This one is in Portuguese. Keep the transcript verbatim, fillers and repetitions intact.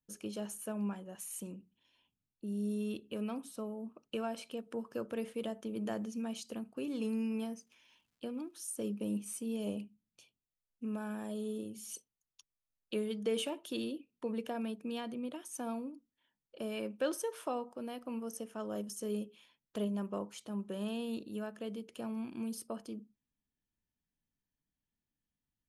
que já são mais assim. E eu não sou. Eu acho que é porque eu prefiro atividades mais tranquilinhas. Eu não sei bem se é, mas eu deixo aqui publicamente minha admiração, é, pelo seu foco, né? Como você falou, aí você treina boxe também, e eu acredito que é um, um esporte.